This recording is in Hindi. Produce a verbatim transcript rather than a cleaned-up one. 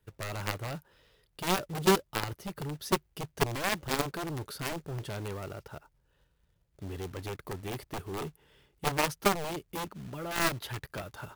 पा रहा था कि यह मुझे आर्थिक रूप से कितना भयंकर नुकसान पहुंचाने वाला था। मेरे बजट को देखते हुए यह वास्तव में एक बड़ा झटका था।